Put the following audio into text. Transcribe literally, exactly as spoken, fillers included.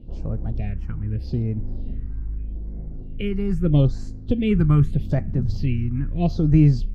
I feel like my dad showed me this scene. It is the most, to me, the most effective scene. Also, these